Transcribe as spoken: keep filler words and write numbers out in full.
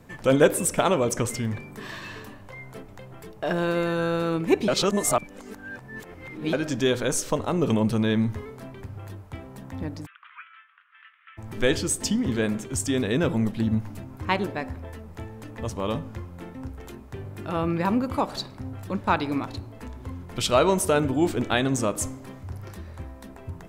Dein letztes Karnevalskostüm. Ähm, Hippie. Wie? Die D F S von anderen Unternehmen. Ja, die Welches Team-Event ist dir in Erinnerung geblieben? Heidelberg. Was war da? Ähm, wir haben gekocht und Party gemacht. Beschreibe uns deinen Beruf in einem Satz.